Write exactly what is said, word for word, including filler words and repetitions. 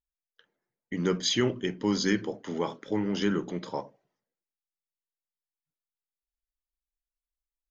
Une option est posée pour pouvoir prolonger le contrat.